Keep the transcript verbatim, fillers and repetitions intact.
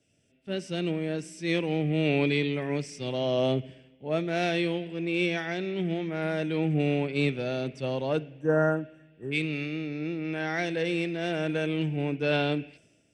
فسنيسره للعسرى وما يغني عنه ماله إذا تردى إن علينا للهدى